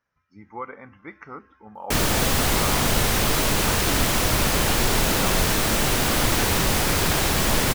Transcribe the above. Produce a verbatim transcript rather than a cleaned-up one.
Sie wurde entwickelt, um auf